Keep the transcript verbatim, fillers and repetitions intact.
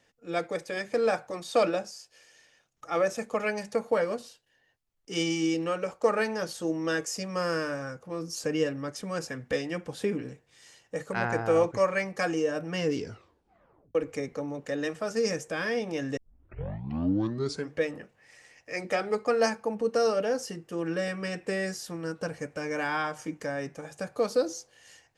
La cuestión es que las consolas a veces corren estos juegos y no los corren a su máxima, ¿cómo sería? El máximo desempeño posible. Es como que Ah, todo ok. corre en calidad media, porque como que el énfasis está en el de- buen desempeño. En cambio, con las computadoras, si tú le metes una tarjeta gráfica y todas estas cosas,